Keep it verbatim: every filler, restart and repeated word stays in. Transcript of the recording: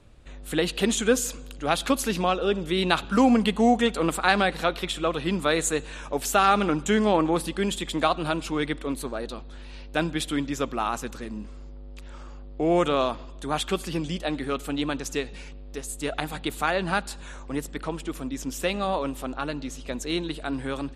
Vielleicht kennst du das. Du hast kürzlich mal irgendwie nach Blumen gegoogelt und auf einmal kriegst du lauter Hinweise auf Samen und Dünger und wo es die günstigsten Gartenhandschuhe gibt und so weiter. Dann bist du in dieser Blase drin. Oder du hast kürzlich ein Lied angehört von jemandem, das dir, das dir einfach gefallen hat und jetzt bekommst du von diesem Sänger und von allen, die sich ganz ähnlich anhören,